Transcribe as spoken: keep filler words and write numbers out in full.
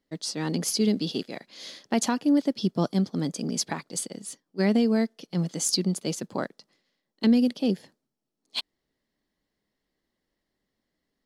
surrounding student behavior by talking with the people implementing these practices, where they work, and with the students they support. I'm Megan Cave.